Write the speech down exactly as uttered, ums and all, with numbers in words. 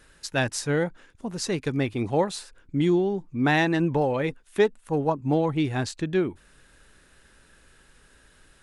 That, sir, for the sake of making horse, mule, man, and boy fit for what more he has to do.